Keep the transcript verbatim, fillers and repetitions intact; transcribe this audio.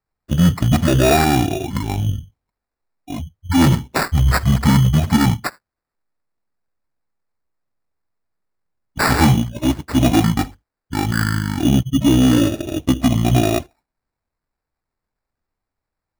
ممكن بيطلع معاه يعني جامد مش دور تاني دور تالت. بس حلو اتفرج عليه ده يعني أول مرة أفكر إن أنا